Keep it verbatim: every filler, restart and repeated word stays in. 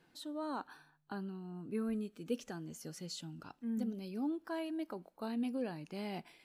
最初はあの病院に行ってできたんですよ、セッションが、うん、でもねよんかいめかごかいめぐらいで